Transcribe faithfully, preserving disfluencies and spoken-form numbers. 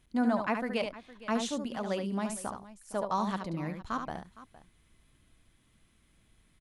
No, no, I forget. I shall be a lady myself, so I'll have to marry Papa.